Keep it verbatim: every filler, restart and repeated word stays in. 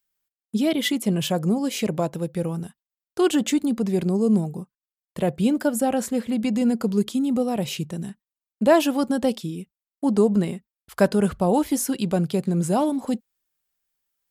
Я решительно шагнула с щербатого перрона. Тут же чуть не подвернула ногу. Тропинка в зарослях лебеды на каблуки не была рассчитана. Даже вот на такие, удобные, в которых по офису и банкетным залам хоть